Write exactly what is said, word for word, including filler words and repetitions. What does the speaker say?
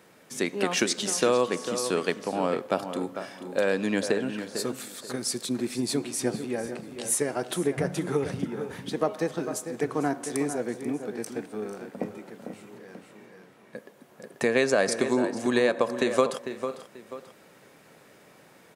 C'est quelque chose qui sort et qui se répand euh, partout. Euh, Nuno Sérgio. Sauf que c'est une définition qui, à, qui sert à toutes les catégories. Je ne sais pas, peut-être dès qu'on a Thérèse avec nous, peut-être elle veut aider quelque chose. Teresa, est-ce que vous voulez apporter votre...